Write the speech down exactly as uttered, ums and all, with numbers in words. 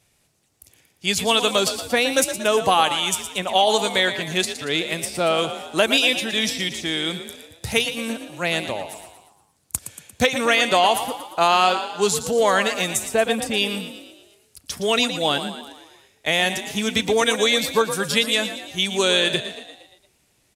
He is one of the most famous nobodies in all of American history, and so let me introduce you to Peyton Randolph. Peyton Randolph uh, was born in seventeen twenty-one, and he would be born in Williamsburg, Virginia. He would